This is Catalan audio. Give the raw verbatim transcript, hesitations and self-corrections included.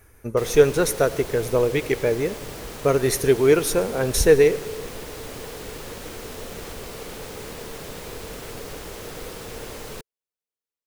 En versions estàtiques de la Viquipèdia per distribuir-se en C D